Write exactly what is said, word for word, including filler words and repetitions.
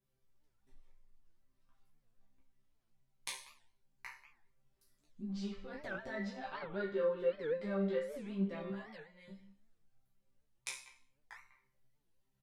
Dziƒe tata dze abe ɖe wole gegem ɖe silinda me ene.